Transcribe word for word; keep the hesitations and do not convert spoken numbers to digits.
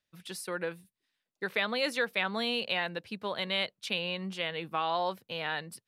just sort of your family is your family and the people in it change and evolve. And